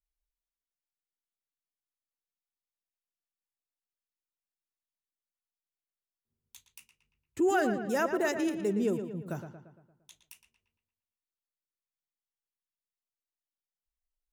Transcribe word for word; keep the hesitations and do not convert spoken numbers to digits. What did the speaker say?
Tuwon ya fi daɗi da miyar kuka.